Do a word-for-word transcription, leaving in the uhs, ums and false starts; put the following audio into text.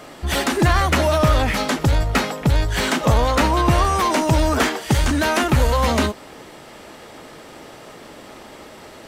Not war. Oh, not war.